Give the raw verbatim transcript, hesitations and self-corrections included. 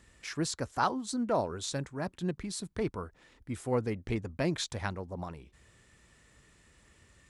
risk a thousand dollars sent wrapped in a piece of paper before they'd pay the banks to handle the money.